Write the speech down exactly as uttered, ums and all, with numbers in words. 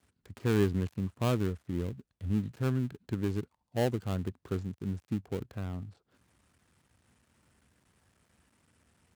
to carry his mission farther afield, and he determined to visit all the convict prisons in the seaport towns.